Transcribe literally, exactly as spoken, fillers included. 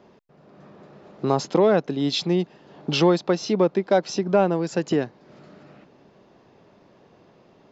Настрой отличный. Джой, спасибо, ты как всегда на высоте.